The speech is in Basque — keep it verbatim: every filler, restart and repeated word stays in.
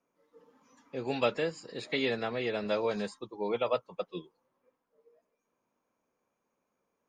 Egun batez, eskaileren amaieran dagoen ezkutuko gela bat topatu du.